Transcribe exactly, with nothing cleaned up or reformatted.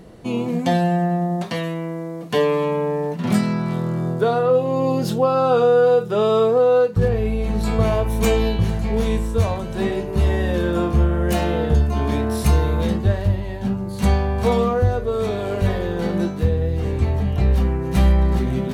Those were the days, my friend, we thought they'd never end. We'd sing and dance forever and a day.